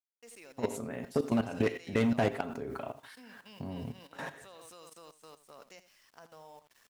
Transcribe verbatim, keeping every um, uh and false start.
ですよね。そうですね。ちょっとなんかれ連帯感というか。うんうんうんうん。そうそうそうそうそう。で、あの